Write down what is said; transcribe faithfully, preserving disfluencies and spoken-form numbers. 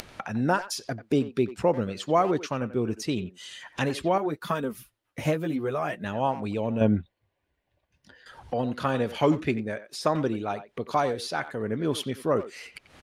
And that's a big, big problem. It's why we're trying to build a team. And it's why we're kind of heavily reliant now, aren't we, on um, on kind of hoping that somebody like Bukayo Saka and Emil Smith-Rowe